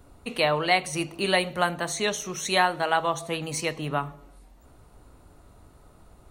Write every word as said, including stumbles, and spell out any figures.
Expliqueu l'èxit i la implantació social de la vostra iniciativa.